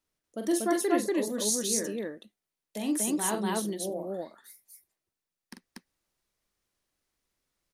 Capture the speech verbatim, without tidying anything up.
But this, but record, this record is oversteered. oversteered. Thanks, Thanks loudness, loudness war. war.